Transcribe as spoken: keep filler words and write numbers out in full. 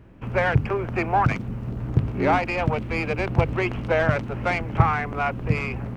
There Tuesday morning. The idea would be that it would reach there at the same time that the